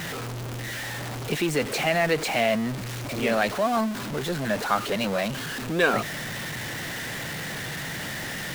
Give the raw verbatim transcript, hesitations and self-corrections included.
if he's a ten out of ten, and you're like, well, we're just going to talk anyway. No. Like,